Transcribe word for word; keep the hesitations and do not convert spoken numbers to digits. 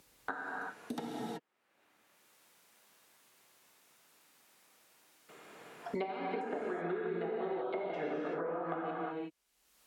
Now just remove that little edge around my